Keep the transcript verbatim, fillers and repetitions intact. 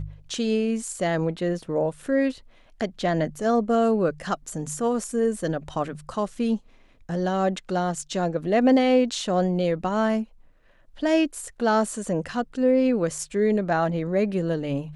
cheese, sandwiches, raw fruit. At Janet's elbow were cups and saucers and a pot of coffee. A large glass jug of lemonade shone nearby. Plates, glasses, and cutlery were strewn about irregularly,